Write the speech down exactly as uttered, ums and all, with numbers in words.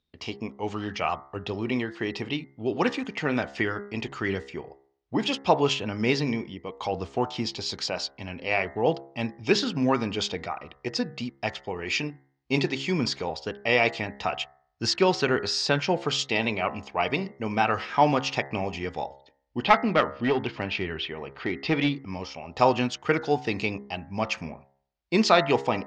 taking over your job or diluting your creativity? Well, what if you could turn that fear into creative fuel? We've just published an amazing new ebook called The Four Keys to Success in an A I World, and this is more than just a guide. It's a deep exploration into the human skills that A I can't touch, the skills that are essential for standing out and thriving no matter how much technology evolved. We're talking about real differentiators here like creativity, emotional intelligence, critical thinking, and much more. Inside, you'll find